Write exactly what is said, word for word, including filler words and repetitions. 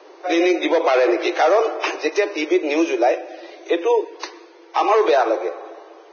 Clinic দিব পাৰে নেকি? কাৰণ যেতিয়া টিভিত নিউজ ওলায় এইটো আমাৰো বেয়া লাগে।